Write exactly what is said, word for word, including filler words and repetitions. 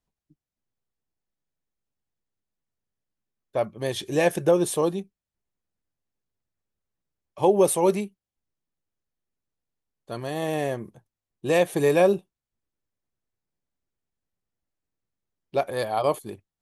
طب ماشي، لعب في الدوري السعودي؟ هو سعودي؟ تمام. لعب في الهلال؟ لا، اعرف لي.